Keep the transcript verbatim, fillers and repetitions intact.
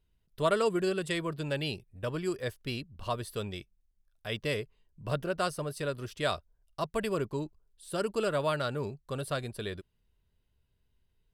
త్వరలో విడుదల చేయబడుతుందని డబ్ల్యూఎఫ్పి భావిస్తోంది. అయితే భద్రతా సమస్యల దృష్ట్యా అప్పటి వరకు సరుకుల రవాణాను కొనసాగించలేదు.